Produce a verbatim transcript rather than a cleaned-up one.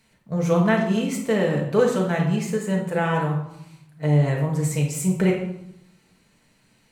um jornalista, dois jornalistas entraram, é, vamos dizer assim, se, impre,